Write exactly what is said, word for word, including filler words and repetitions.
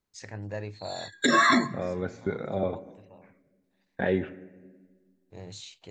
سكندري ف اه بس اه. قلت ف ايوه. ماشي